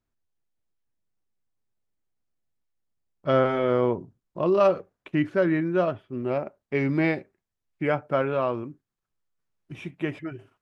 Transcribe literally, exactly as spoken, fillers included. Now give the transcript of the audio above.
Ee, Valla keyifler yerinde aslında. Evime siyah perde aldım. Işık geçme.